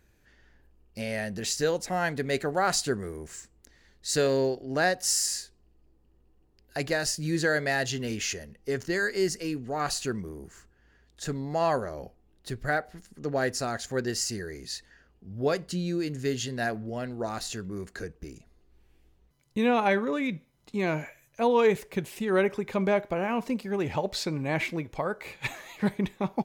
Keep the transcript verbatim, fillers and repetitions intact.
And there's still time to make a roster move. So let's, I guess, use our imagination. If there is a roster move tomorrow to prep the White Sox for this series, what do you envision that one roster move could be? You know, I really, you know, Eloy could theoretically come back, but I don't think he really helps in a National League park right now.